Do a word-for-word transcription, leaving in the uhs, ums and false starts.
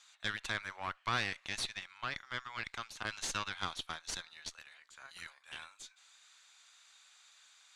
Every time they walk by it, guess who they might remember when it comes time to sell their house five to seven years later? Exactly. You. Downs.